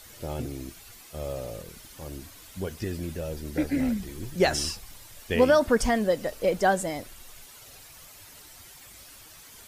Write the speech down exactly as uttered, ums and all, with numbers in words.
on uh, on what Disney does and does not do. Yes. They, well, they'll pretend that it doesn't.